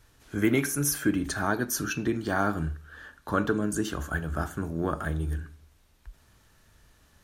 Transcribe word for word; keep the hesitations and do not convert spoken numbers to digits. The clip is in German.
Wenigstens für die Tage zwischen den Jahren konnte man sich auf eine Waffenruhe einigen.